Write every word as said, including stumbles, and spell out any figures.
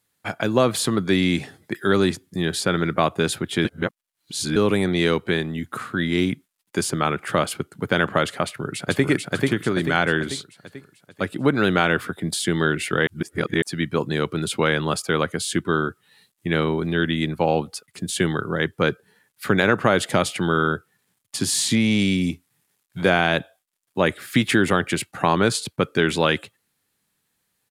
I love some of the the early you know sentiment about this, which is building in the open. You create this amount of trust with, with enterprise customers. I think it I think particularly matters. I think like it wouldn't really matter for consumers, right? To be built in the open this way, unless they're like a super, you know, nerdy involved consumer, right? But for an enterprise customer to see that like features aren't just promised, but there's like